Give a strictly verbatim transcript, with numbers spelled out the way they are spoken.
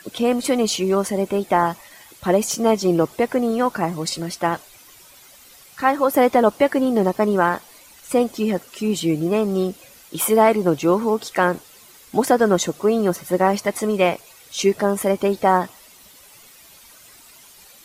刑務所に収容されていたパレスチナ人ろっぴゃくにんを解放しました。解放されたろっぴゃくにんの中には、せんきゅうひゃくきゅうじゅうにねんにイスラエルの情報機関、モサドの職員を殺害した罪で収監されていた